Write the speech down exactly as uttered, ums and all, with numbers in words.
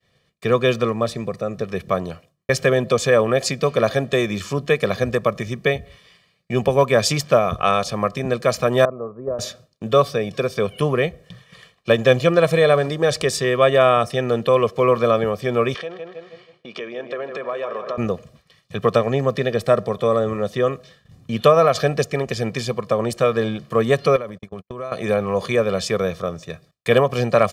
Creo que es de los más importantes de España. Que este evento sea un éxito, que la gente disfrute, que la gente participe y un poco que asista a San Martín del Castañar los días doce y trece de octubre. La intención de la Feria de la Vendimia es que se vaya haciendo en todos los pueblos de la denominación de origen y que evidentemente vaya rotando. El protagonismo tiene que estar por toda la denominación y todas las gentes tienen que sentirse protagonistas del proyecto de la viticultura y de la enología de la Sierra de Francia. Queremos presentar a